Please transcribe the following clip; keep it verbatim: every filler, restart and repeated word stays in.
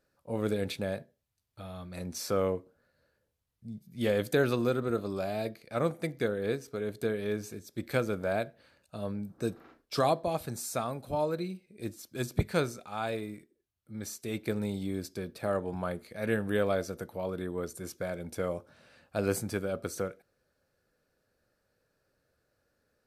over the internet. Um, and so, yeah, if there's a little bit of a lag, I don't think there is, but if there is, it's because of that. Um, the drop off in sound quality, it's it's because I mistakenly used a terrible mic. I didn't realize that the quality was this bad until I listened to the episode.